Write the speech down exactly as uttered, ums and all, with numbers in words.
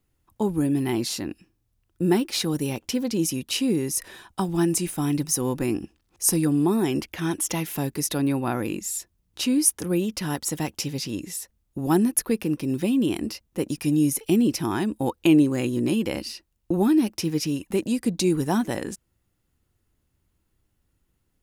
or rumination. Make sure the activities you choose are ones you find absorbing, so your mind can't stay focused on your worries. Choose three types of activities. One that's quick and convenient, that you can use anytime or anywhere you need it. One activity that you could do with others,